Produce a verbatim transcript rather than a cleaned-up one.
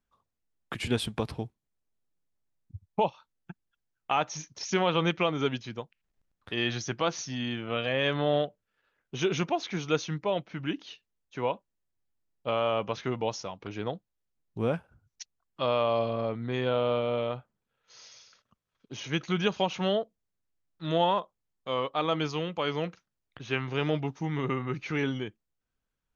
que tu n'assumes pas trop? Oh. Ah, tu, tu sais, moi, j'en ai plein des habitudes, hein. Et je sais pas si vraiment... Je, je pense que je l'assume pas en public, tu vois, euh, parce que, bon, c'est un peu gênant. Ouais? Euh, mais euh, je vais te le dire franchement, moi, euh, à la maison, par exemple, j'aime vraiment beaucoup me, me curer le nez.